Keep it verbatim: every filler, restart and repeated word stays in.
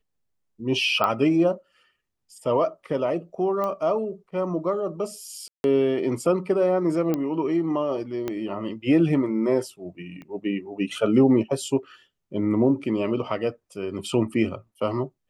مش عادية، سواء كلاعب كورة أو كمجرد بس آه، إنسان كده، يعني زي ما بيقولوا إيه، ما يعني بيلهم الناس وبي وبي وبيخليهم يحسوا إن ممكن يعملوا حاجات نفسهم فيها، فاهمة؟